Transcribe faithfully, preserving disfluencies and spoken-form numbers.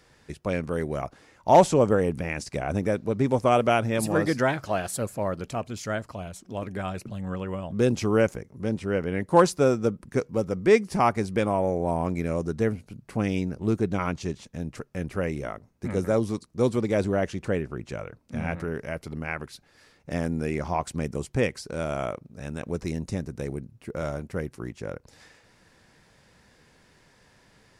He's playing very well. Also a very advanced guy. I think that what people thought about him it's was a very good draft class so far. The top of this draft class, a lot of guys playing really well. Been terrific. Been terrific. And of course, the the but the big talk has been all along. You know, the difference between Luka Doncic and and Trae Young, because mm-hmm. those those were the guys who were actually traded for each other mm-hmm. after after the Mavericks and the Hawks made those picks, uh, and that with the intent that they would uh, trade for each other.